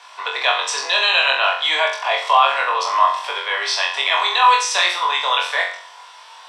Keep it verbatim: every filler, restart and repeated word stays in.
But the government says, no, no, no, no, no, you have to pay five hundred dollars a month for the very same thing. And we know it's safe and legal in effect,